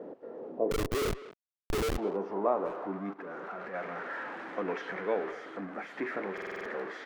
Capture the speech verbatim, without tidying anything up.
El roper és una desolada collita a terra, on els caragols embastifen els pètals.